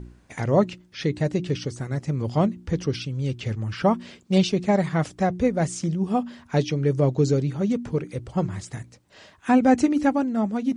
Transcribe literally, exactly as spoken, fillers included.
عراق شرکت کشت و صنعت مغان، پتروشیمی کرمانشاه، نیشکر هفت‌تپه و سیلوها از جمله واگذاری‌های پر ابهام هستند. البته میتوان نام‌های